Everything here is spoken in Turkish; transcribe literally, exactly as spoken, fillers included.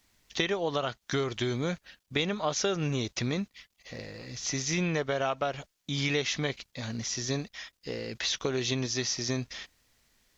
müşteri olarak gördüğümü, benim asıl niyetimin eee, sizinle beraber iyileşmek, yani sizin eee, psikolojinizi, sizin